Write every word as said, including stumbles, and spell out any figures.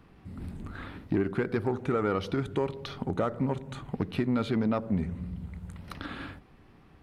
Ég vil hvetja fólk til að vera stuttort og gagnort og kynna sig með nafni.